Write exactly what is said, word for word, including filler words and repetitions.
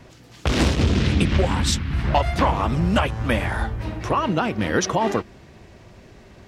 It was a prom nightmare. Prom nightmares call for